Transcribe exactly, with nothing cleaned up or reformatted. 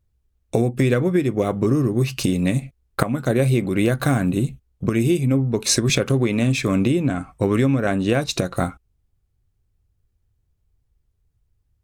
Obupiira bubiri bwa bururu buhikiine, kamwe kari ahaiguru y'akandi, buri haihi n'obubokisi bushatu obwine enshondo ina oburi omu rangi ya kitaka.